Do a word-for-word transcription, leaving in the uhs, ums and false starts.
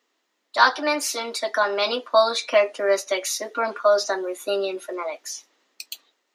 Documents soon took on many Polish characteristics superimposed on Ruthenian phonetics.